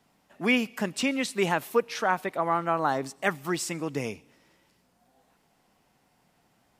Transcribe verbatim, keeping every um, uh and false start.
We continuously have foot traffic around our lives every single day.